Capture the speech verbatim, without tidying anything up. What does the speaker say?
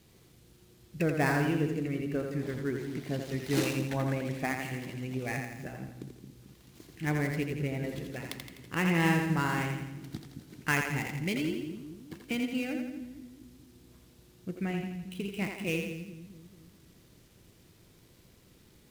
their value is going to need to go through the roof because they're doing more manufacturing in the U S. So I want to take advantage of that. I have my iPad mini in here with my kitty cat case.